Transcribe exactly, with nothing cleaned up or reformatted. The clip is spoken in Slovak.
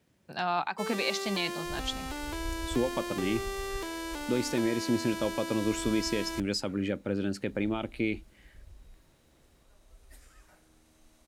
uh, ako keby ešte nejednoznačný. Sú opatrní. Do istej miery si myslím, že tá opatrnosť už súvisí aj s tým, že sa blížia prezidentské primárky.